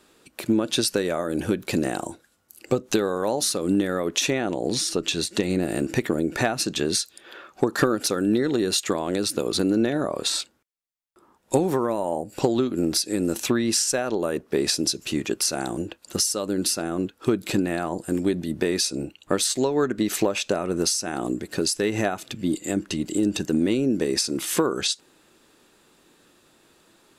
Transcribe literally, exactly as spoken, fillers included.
much as they are in Hood Canal. But there are also narrow channels, such as Dana and Pickering Passages, where currents are nearly as strong as those in the Narrows. Overall, pollutants in the three satellite basins of Puget Sound, the Southern Sound, Hood Canal, and Whidbey Basin, are slower to be flushed out of the Sound because they have to be emptied into the main basin first.